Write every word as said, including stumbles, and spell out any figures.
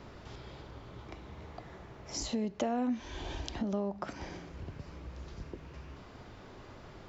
суета лог